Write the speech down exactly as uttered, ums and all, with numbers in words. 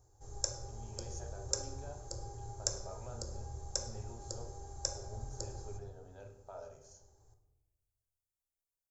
En la Iglesia Católica, el hispanoparlante en el uso común se le suele denominar padres.